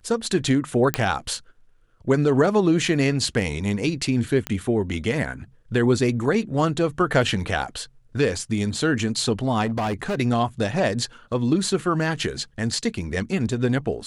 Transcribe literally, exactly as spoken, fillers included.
Substitute for caps. When the revolution in Spain in eighteen fifty-four began, there was a great want of percussion caps. This the insurgents supplied by cutting off the heads of lucifer matches and sticking them into the nipples.